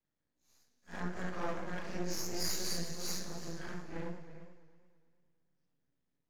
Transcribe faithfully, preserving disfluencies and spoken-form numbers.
Tanta colpa che io stesso se ne fosse fatto un campione.